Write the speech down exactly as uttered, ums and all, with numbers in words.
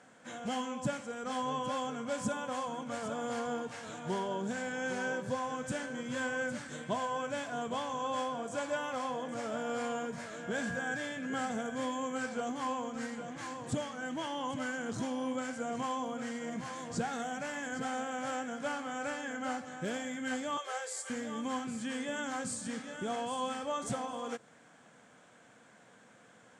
منتظران به سر آمد ماه فاطمیه حال عباس در آمد بهترین محبوب جهانی تو امام خوب زمانی سحر من قمر من حیمه یا مستی منجی هستی یا عباس